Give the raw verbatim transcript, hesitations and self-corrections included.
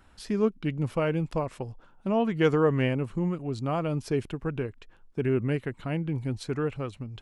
He looked dignified and thoughtful, and altogether a man of whom it was not unsafe to predict that he would make a kind and considerate husband.